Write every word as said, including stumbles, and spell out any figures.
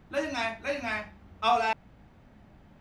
แล้วยังไงแล้วยังไงเอาอะไร